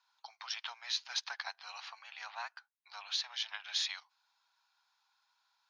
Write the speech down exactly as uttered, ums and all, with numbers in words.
Compositor més destacat de la família Bach de la seva generació.